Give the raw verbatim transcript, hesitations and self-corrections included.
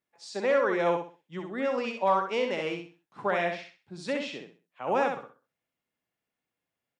scenario, you really are in a crash position. However,